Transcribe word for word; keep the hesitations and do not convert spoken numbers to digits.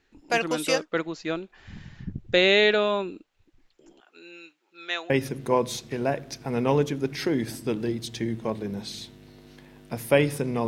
instrumento de Percusión. percusión, pero mm, me, Faith of God's elect and the knowledge of the truth that leads to godliness. A faith and knowledge